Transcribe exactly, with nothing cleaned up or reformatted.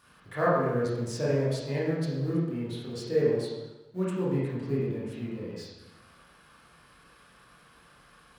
The carpenter has been setting up standards and roof beams for the stables, which will be completed in a few days.